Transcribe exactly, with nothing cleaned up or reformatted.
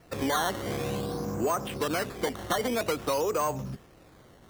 What? Watch the next exciting episode of